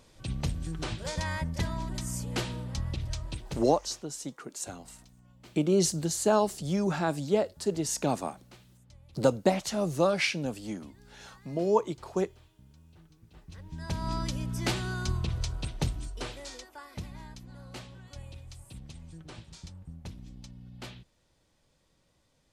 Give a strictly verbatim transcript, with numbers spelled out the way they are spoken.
What's the secret self? It is the self you have yet to discover. The better version of you, more equipped.